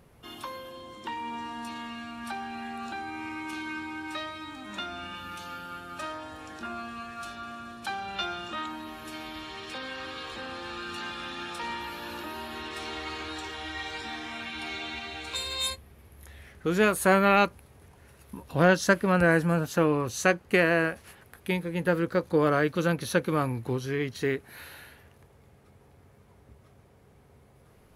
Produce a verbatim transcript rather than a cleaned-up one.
それじゃあさよなら。おはやしさっきまでお会いしましょう。さっき課金課金食べるかっこ笑い小残機さっきマンごじゅういち。